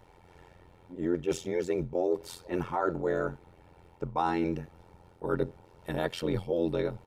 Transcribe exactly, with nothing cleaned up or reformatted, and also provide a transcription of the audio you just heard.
You're just using bolts and hardware to bind or to and actually hold a,